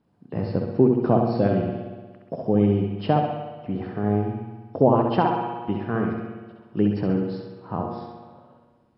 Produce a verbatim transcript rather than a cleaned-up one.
There's a food court selling Kway Chap behind, Kway Chap behind Lee Terrence's house.